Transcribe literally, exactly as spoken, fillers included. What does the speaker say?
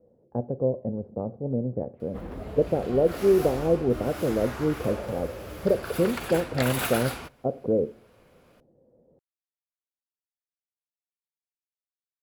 ethical, and responsible manufacturing. Get that luxury vibe without the luxury price tag. Hit up quince.com slash upgrade.